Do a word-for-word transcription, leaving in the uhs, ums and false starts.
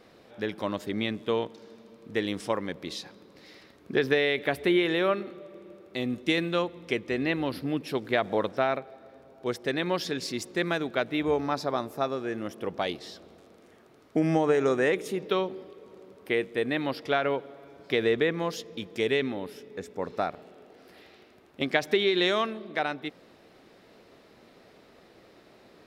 del conocimiento del informe PISA. Desde Castilla y León entiendo que tenemos mucho que aportar, pues tenemos el sistema educativo más avanzado de nuestro país. Un modelo de éxito que tenemos claro que debemos y queremos exportar. En Castilla y León garantizamos